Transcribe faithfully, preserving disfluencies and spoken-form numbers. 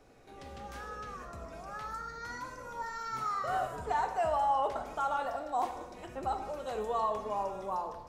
لعبت واو طلع لامه ما بقول غير واو واو واو.